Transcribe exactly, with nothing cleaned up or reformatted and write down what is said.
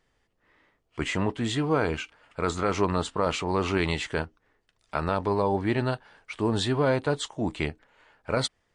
«Почему ты зеваешь?» — раздраженно спрашивала Женечка. Она была уверена, что он зевает от скуки. Раз